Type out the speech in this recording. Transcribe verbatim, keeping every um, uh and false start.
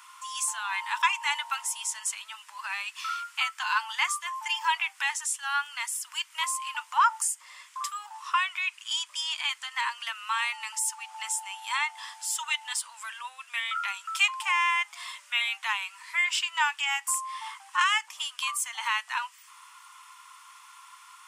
season. Ah, kahit na ano pang season sa inyong buhay, ito ang less than three hundred pesos lang na sweetness in a box. two hundred eighty. Ito na ang laman ng sweetness na yan. Sweetness overload. Meron tayong KitKat, meron tayong Hershey Nuggets, at higit sa lahat ang